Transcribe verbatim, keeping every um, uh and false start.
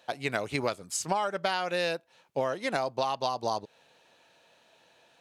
you know, he wasn't smart about it, or, you know, blah, blah, blah, blah.